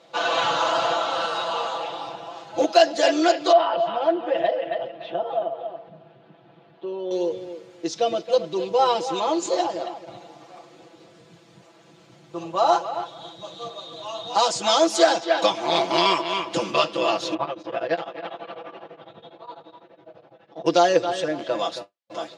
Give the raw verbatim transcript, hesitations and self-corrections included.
वो का जन्नत तो आसमान पे है। अच्छा, तो इसका मतलब दुम्बा आसमान से आया? दुम्बा आसमान से आया? हाँ हाँ, दुम्बा तो आसमान से आया। खुदाए हुसैन का वास्ता है,